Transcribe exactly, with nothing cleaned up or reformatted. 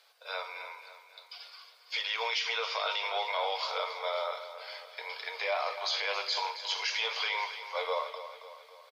ähm, viele junge Spieler vor allen Dingen morgen auch ähm, in, in der Atmosphäre zum, zum Spielen bringen, weil wir